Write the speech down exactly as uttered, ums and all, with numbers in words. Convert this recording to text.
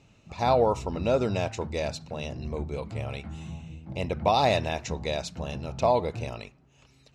power from another natural gas plant in Mobile County and to buy a natural gas plant in Autauga County.